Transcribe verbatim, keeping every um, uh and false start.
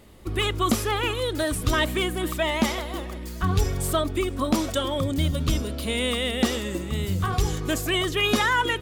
People say this life isn't fair. Oh. Some people don't even give a care. Oh. This is reality.